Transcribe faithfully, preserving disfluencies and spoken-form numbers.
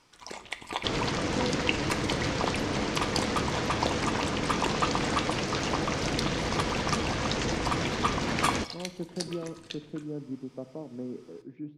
Non, c'est très bien, c'est très bien dit de ta part, mais euh, juste